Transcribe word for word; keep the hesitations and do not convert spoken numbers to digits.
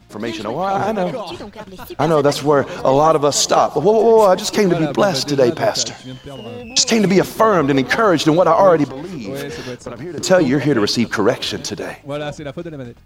Information. Oh, I know. I know that's where a lot of us stop. Whoa, whoa, whoa, I just came to be blessed today, Pastor. Just came to be affirmed and encouraged in what I already believe. But I'm here to tell you, you're here to receive correction today.